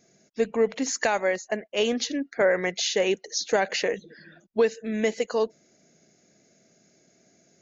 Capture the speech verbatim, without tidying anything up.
The group discovers an ancient pyramid-shaped structure with mythical